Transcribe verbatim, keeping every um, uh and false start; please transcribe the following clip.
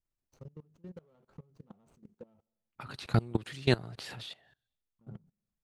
강도를 줄인다거나 그러진 않았으니까. 아, 그치. 강도 줄이진 않았지, 사실.